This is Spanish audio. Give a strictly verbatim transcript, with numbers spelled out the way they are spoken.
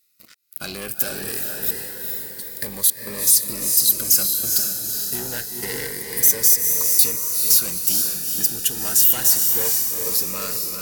alerta de emociones y tus pensamientos, y una que estás consciente de eso en ti, es mucho más fácil ver los demás.